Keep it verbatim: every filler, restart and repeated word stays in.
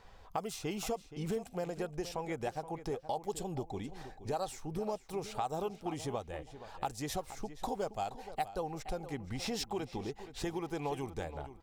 আমি সেই সব ইভেন্ট ম্যানেজারদের সঙ্গে দেখা করতে অপছন্দ করি যারা শুধুমাত্র সাধারণ পরিষেবা দেয় আর যেসব সূক্ষ্ম ব্যাপার একটা অনুষ্ঠানকে বিশেষ করে তোলে সেগুলোতে নজর দেয় না।